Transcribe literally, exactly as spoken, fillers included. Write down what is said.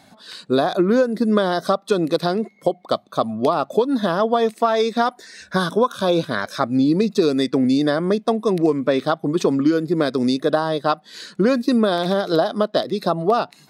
และเลื่อนขึ้นมาครับจนกระทั่งพบกับคำว่าค้นหา Wi-Fi ครับหากว่าใครหาคำนี้ไม่เจอในตรงนี้นะไม่ต้องกังวลไปครับคุณผู้ชมเลื่อนขึ้นมาตรงนี้ก็ได้ครับเลื่อนขึ้นมาฮะและมาแตะที่คำว่า